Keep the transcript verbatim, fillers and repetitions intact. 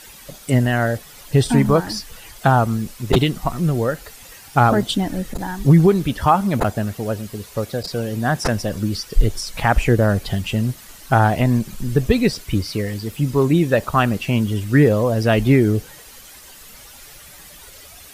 in our history uh-huh. books. Um, they didn't harm the work. Um, Fortunately for them. We wouldn't be talking about them if it wasn't for this protest. So in that sense, at least, it's captured our attention. Uh, and the biggest piece here is if you believe that climate change is real, as I do,